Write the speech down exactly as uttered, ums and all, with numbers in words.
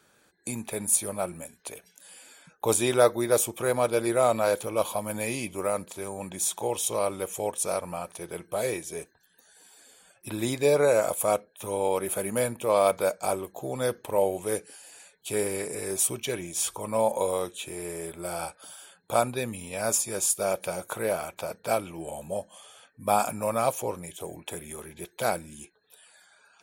intenzionalmente. Così la guida suprema dell'Iran, Ayatollah Khamenei, durante un discorso alle forze armate del paese. Il leader ha fatto riferimento ad alcune prove che eh, suggeriscono eh, che la pandemia sia stata creata dall'uomo, ma non ha fornito ulteriori dettagli.